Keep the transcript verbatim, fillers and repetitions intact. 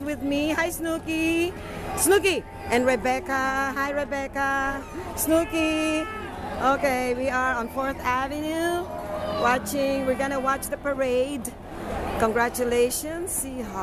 with me. Hi, Snooki. Snooki and Rebecca. Hi, Rebecca. Snooki. Okay, we are on fourth Avenue watching. We're gonna watch the parade. Congratulations. See how